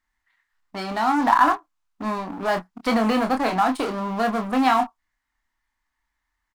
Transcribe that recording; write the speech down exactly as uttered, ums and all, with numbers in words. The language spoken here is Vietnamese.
thì nó đã lắm. Ừ, và trên đường đi mình có thể nói chuyện với với nhau.